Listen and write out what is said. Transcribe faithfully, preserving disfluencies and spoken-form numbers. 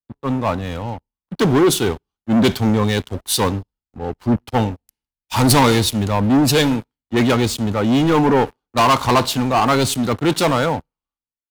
했던 거 아니에요. 그때 뭐였어요? 윤 대통령의 독선, 뭐 불통, 반성하겠습니다. 민생 얘기하겠습니다. 이념으로 나라 갈라치는 거 안 하겠습니다. 그랬잖아요.